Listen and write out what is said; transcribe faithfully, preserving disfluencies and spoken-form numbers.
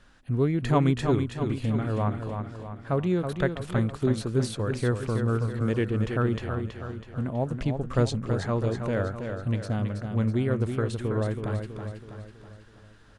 And will you tell me, too, he became ironical, how do you expect to find clues of this sort here for a murder committed in Tarrytown, when all the people present were held out there and examined, when we are the first to arrive back?